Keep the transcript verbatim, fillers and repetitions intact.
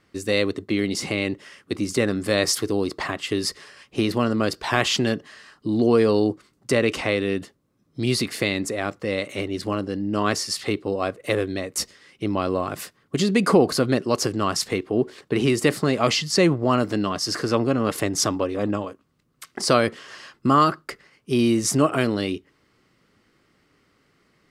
He's there with the beer in his hand, with his denim vest, with all his patches. He's one of the most passionate, loyal, dedicated music fans out there, and he's one of the nicest people I've ever met in my life, which is a big call because I've met lots of nice people, but he is definitely, I should say, one of the nicest because I'm going to offend somebody. I know it. So Mark is not only